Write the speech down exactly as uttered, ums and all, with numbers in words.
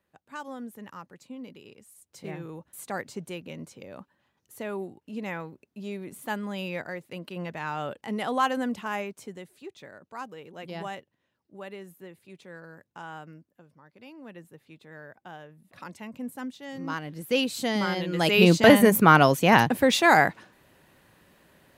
problems and opportunities to yeah. start to dig into. So, you know, you suddenly are thinking about, and a lot of them tie to the future broadly, like yeah. what what is the future um, of marketing? What is the future of content consumption? Monetization, Monetization, like new business models, yeah. For sure.